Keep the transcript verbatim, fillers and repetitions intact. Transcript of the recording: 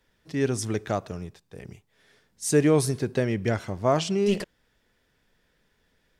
и развлекателните теми. Сериозните теми бяха важни.